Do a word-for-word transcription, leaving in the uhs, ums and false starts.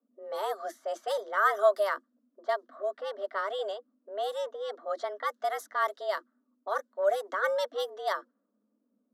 मैं गुस्से से लाल हो गया जब भूखे भिखारी ने मेरे दिए भोजन का तिरस्कार किया और कूड़ेदान में फेंक दिया।